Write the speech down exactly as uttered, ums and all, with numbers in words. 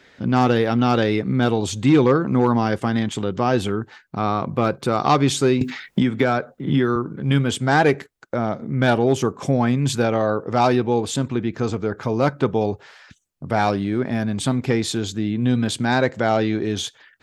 not a, I'm not a metals dealer, nor am I a financial advisor. Uh, but uh, obviously, you've got your numismatic uh, metals or coins that are valuable simply because of their collectible value. And in some cases, the numismatic value is